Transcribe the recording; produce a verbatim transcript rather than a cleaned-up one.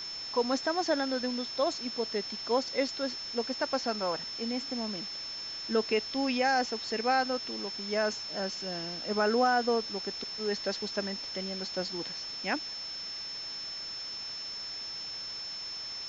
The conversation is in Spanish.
Como estamos hablando de unos dos hipotéticos, esto es lo que está pasando ahora, en este momento. Lo que tú ya has observado, tú lo que ya has, has uh, evaluado, lo que tú, tú estás justamente teniendo estas dudas, ¿ya?